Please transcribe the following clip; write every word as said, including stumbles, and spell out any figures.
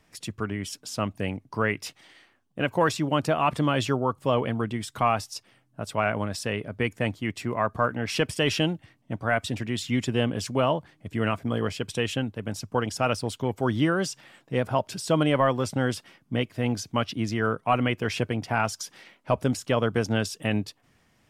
to produce something great. And of course, you want to optimize your workflow and reduce costs. That's why I want to say a big thank you to our partner, ShipStation, and perhaps introduce you to them as well. If you're not familiar with ShipStation, they've been supporting Side Hustle School for years. They have helped so many of our listeners make things much easier, automate their shipping tasks, help them scale their business, and